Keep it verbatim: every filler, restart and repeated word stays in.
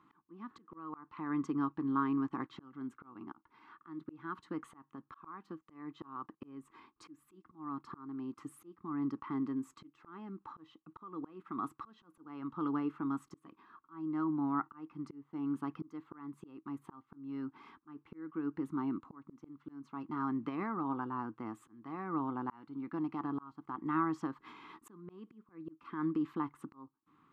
We have to grow our parenting up in line with our children's growing up. And we have to accept that part of their job is to seek more autonomy, to seek more independence, to try and push, pull away from us, push us away and pull away from us to say, I know more, I can do things, I can differentiate myself from you. My peer group is my important influence right now, and they're all allowed this, and they're all allowed, and you're going to get a lot of that narrative. So maybe where you can be flexible